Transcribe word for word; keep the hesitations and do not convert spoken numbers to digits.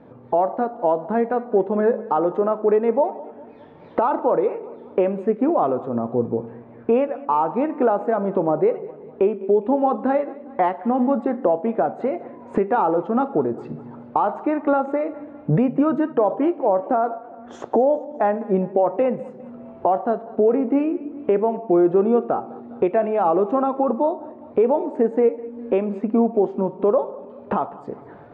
অর্থাৎ অধ্যায়টা প্রথমে আলোচনা করে নেব, তারপরে এমসিকিউ আলোচনা করব। এর আগের ক্লাসে আমি তোমাদের এই প্রথম অধ্যায়ের এক নম্বর যে টপিক আছে সেটা আলোচনা করেছি। আজকের ক্লাসে দ্বিতীয় যে টপিক অর্থাৎ স্কোপ অ্যান্ড ইম্পর্টেন্স অর্থাৎ পরিধি এবং প্রয়োজনীয়তা এটা নিয়ে আলোচনা করব এবং শেষে এমসিকিউ প্রশ্ন উত্তরও থাকছে।